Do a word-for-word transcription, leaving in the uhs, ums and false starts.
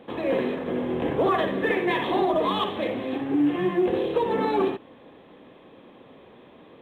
Or to sing that hold office.